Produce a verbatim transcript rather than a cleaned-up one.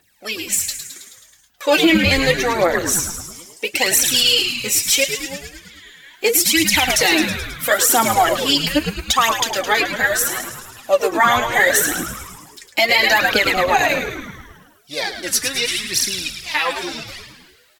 least. Put him in the drawers, because he is too... It's too tempting for someone. He could talk to the right person or the wrong person and end up getting away. Yeah, it's going to be interesting to see how he